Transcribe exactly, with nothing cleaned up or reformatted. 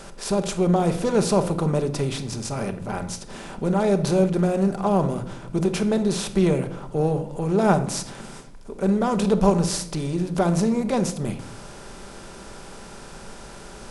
Such were my philosophical meditations as I advanced, when I observed a man in armour, with a tremendous spear or, or lance, and mounted upon a steed, advancing against me.